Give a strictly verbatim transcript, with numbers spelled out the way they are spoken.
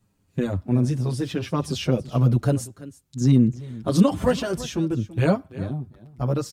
Ja. Und dann sieht das aus wie ein schwarzes Shirt. Aber du kannst sehen, also noch fresher als ich schon bin. Ja? Ja. Aber das